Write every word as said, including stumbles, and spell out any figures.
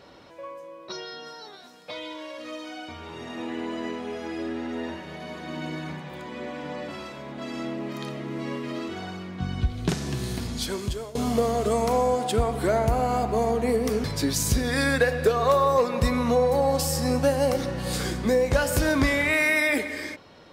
점점 멀어져 가버린 쓸쓸했던 뒷모습에 내 가슴이